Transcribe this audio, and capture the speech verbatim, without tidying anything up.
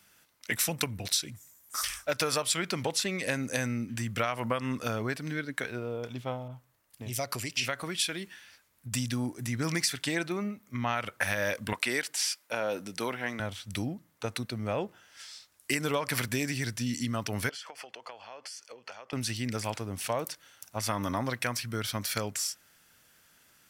Ik vond het een botsing. Het was absoluut een botsing. En, en die brave man, uh, hoe heet hem nu weer? Uh, Liva... nee. Livakovic. Livakovic, sorry. Die, doe, die wil niks verkeerd doen, maar hij blokkeert uh, de doorgang naar doel. Dat doet hem wel. Eender welke verdediger die iemand omverschoffelt, ook al houdt, houdt hem zich in, dat is altijd een fout. Als dat aan de andere kant gebeurt van het veld...